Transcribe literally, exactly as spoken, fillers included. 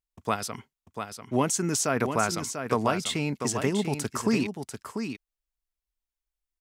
cytoplasm. Once in the cytoplasm, the light chain is available to cleave